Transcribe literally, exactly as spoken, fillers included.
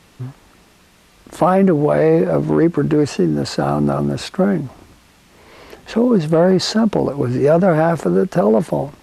find a way of reproducing the sound on the string. So it was very simple. It was the other half of the telephone.